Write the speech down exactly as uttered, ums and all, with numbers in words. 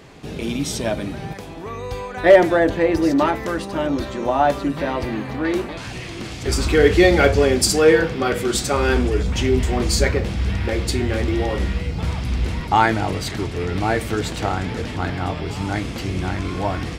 eighty-seven. Hey, I'm Brad Paisley, and my first time was July two thousand three. This is Kerry King. I play in Slayer. My first time was June twenty-second, nineteen ninety-one. I'm Alice Cooper, and my first time at Pine Knob was nineteen ninety-one.